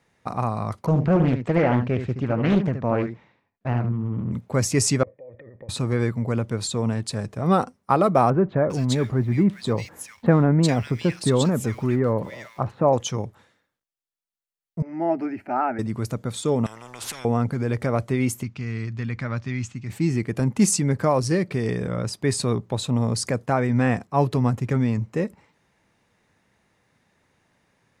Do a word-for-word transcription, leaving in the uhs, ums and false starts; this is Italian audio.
a compromettere anche effettivamente poi ehm, qualsiasi rapporto che posso avere con quella persona, eccetera. Ma alla base c'è un mio pregiudizio, c'è una mia associazione per cui io associo un modo di fare di questa persona, non lo so, o anche delle caratteristiche, delle caratteristiche fisiche, tantissime cose che eh, spesso possono scattare in me automaticamente.